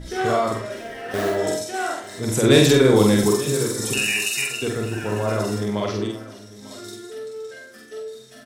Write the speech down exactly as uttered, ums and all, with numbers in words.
clar o înțelegere, o negociere cu cei pentru formarea unei majorități.